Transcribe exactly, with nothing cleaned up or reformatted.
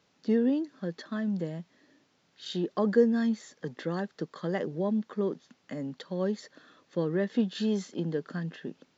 during her time there she organised a drive to collect warm clothes and toys for refugees in the country